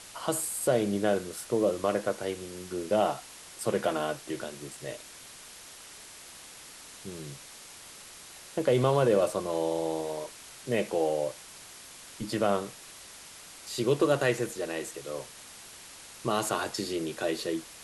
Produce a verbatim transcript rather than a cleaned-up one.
はっさいになる息子が生まれたタイミングが、それかなっていう感じですね。うん。なんか今まではその、ね、こう、一番仕事が大切じゃないですけど、まあ朝はちじに会社行っ